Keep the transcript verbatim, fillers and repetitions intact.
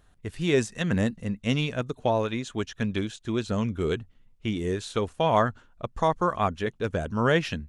If he is eminent in any of the qualities which conduce to his own good, he is, so far, a proper object of admiration.